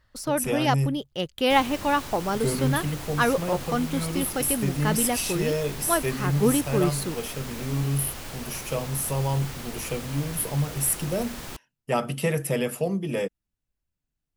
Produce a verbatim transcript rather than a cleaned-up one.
বছৰ ধৰি আপুনি একেৰাহে কৰা সমালোচনা আৰু অসন্তুষ্টিৰ সৈতে মোকাবিলা কৰি মই ভাগৰি পৰিছোঁ। Buluşacağımız zaman buluşabiliyoruz ama eskiden ya bir kere telefon bile